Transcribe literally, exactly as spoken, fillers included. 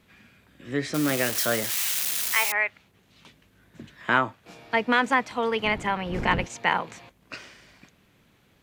There's something I gotta tell you. I heard. How? Like, Mom's not totally gonna tell me you got expelled.